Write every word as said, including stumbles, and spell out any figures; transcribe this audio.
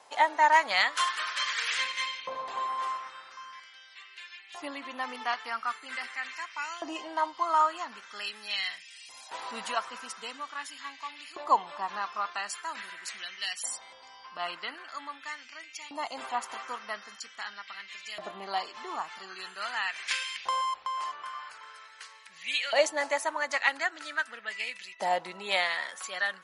Di antaranya, Filipina minta Tiongkok pindahkan kapal di enam pulau yang diklaimnya. Tujuh aktivis demokrasi Hong Kong dihukum karena protes tahun dua ribu sembilan belas. Biden umumkan rencana infrastruktur dan penciptaan lapangan kerja bernilai dua triliun dolar. V O A senantiasa mengajak Anda menyimak berbagai berita dunia. Siaran